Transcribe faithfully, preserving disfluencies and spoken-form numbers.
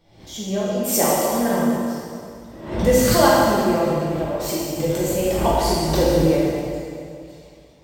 Genial iets aanraad. Dis glad nie die vibrasie, dit is net absolute weer.